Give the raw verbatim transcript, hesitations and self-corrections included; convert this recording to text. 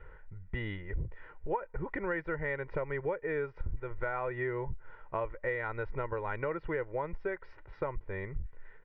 B. What? Who can raise their hand and tell me what is the value of A on this number line? Notice we have one sixth something.